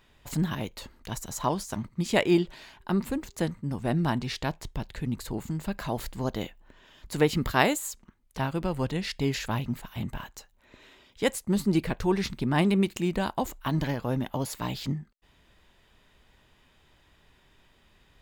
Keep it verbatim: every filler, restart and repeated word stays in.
dass das Haus Sankt Michael am fünfzehnten November an die Stadt Bad Königshofen verkauft wurde. Zu welchem Preis? Darüber wurde Stillschweigen vereinbart. Jetzt müssen die katholischen Gemeindemitglieder auf andere Räume ausweichen.